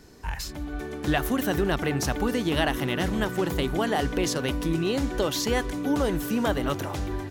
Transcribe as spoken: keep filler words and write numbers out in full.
La fuerza de una prensa puede llegar a generar una fuerza igual al peso de quinientos SEAT uno encima del otro.